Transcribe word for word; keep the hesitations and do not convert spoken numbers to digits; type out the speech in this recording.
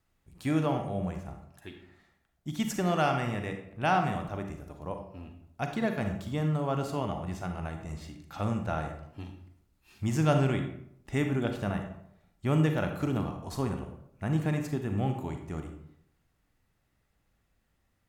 牛丼大森さん、はい、行きつけのラーメン屋でラーメンを食べていたところ、うん、明らかに機嫌の悪そうなおじさんが来店しカウンターへ、うん、水がぬるい、テーブルが汚い、呼んでから来るのが遅いなど何かにつけて文句を言っており、